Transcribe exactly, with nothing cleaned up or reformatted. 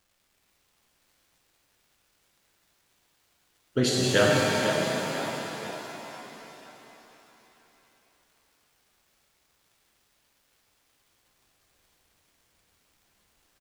Richtig, ja.